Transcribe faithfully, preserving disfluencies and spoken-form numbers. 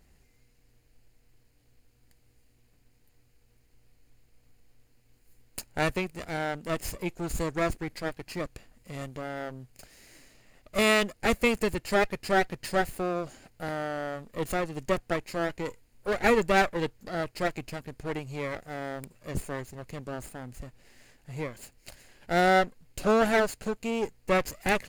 I think um, that's equals the Raspberry Tracker chip, and um, and I think that the Tracker Tracker Truffle, uh, it's either the Death by Tracker, or either that or the uh, Tracker Chunky pudding here, um, as far as you know, Kimball's Farms here. Here's um, Toll House Cookie. That's actually